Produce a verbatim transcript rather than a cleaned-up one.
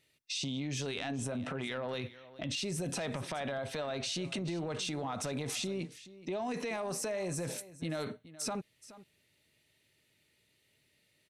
she usually ends them pretty early. And she's the type of fighter, I feel like she can do what she wants. Like if she, the only thing I will say is if, you know, some,